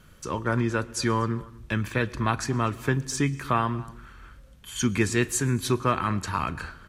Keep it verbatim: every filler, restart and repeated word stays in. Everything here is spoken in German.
Die Organisation empfiehlt maximal fünfzig Gramm zugesetzten Zucker am Tag.